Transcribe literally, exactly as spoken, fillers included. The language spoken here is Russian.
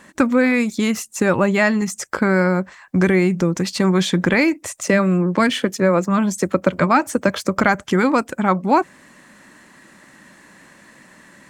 Чтобы есть лояльность к грейду. То есть чем выше грейд, тем больше у тебя возможности поторговаться. Так что краткий вывод — работа.